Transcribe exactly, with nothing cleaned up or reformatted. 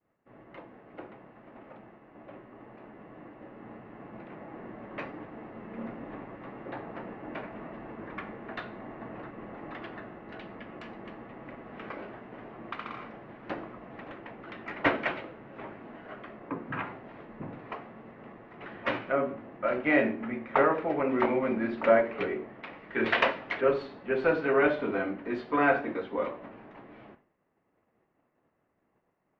Now, again, be careful when removing this back plate, because just, just as the rest of them, it's plastic as well.